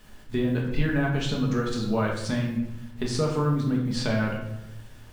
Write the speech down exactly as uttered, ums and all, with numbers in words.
Then Peter Napishtim addressed his wife, saying, His sufferings make me sad.